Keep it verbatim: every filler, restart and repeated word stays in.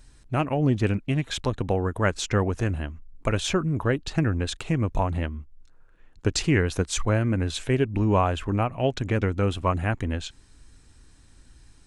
Not only did an inexplicable regret stir within him, but a certain great tenderness came upon him. The tears that swam in his faded blue eyes were not altogether those of unhappiness.